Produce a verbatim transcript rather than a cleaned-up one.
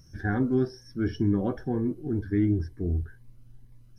Fernbus zwischen Nordhorn und Regensburg.